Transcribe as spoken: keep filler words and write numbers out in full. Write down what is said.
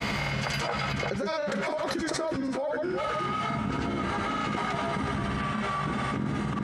Is that a call to something important?